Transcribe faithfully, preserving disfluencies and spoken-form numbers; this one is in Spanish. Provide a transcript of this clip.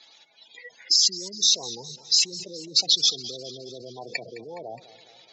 Sion Sono siempre usa su sombrero negro de marca Rebora